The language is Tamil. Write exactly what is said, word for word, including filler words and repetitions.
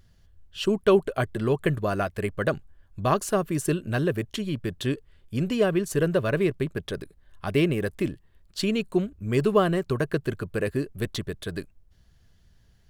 ஷூட் அவுட் அட் லோக்கண்ட்வாலா திரைப்படம் பாக்ஸ் ஆஃபிஸில் நல்ல வெற்றியைப் பெற்று இந்தியாவில் சிறந்த வரவேற்பைப் பெற்றது, அதே நேரத்தில் சீனீக்கும் மெதுவான தொடக்கத்திற்குப் பிறகு வெற்றி பெற்றது.